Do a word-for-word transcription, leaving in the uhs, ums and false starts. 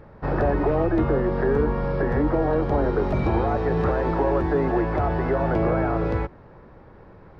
Tranquility Base here. The Eagle has landed. Rocket Tranquility. We copy you on the ground.